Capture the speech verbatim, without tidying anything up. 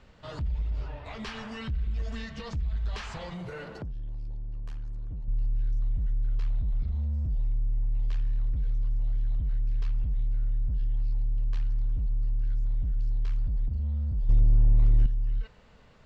And we will end your week just like a Sunday.